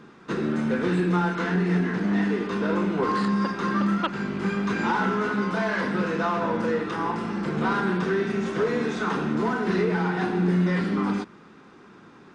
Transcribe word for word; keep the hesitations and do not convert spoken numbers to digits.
To visit my granny and her nanny selling work. I'm running barefooted all day long, climbing trees, free as the sun. One day I happened to catch my